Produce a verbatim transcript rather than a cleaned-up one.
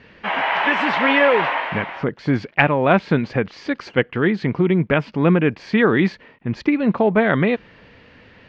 This is for you. Netflix's Adolescence had six victories, including Best Limited Series, and Stephen Colbert may have